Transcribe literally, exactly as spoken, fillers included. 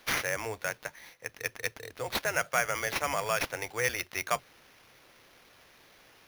ja muuta, että et, et, et, et onko tänä päivänä meillä samanlaista niin kuin eliittiä?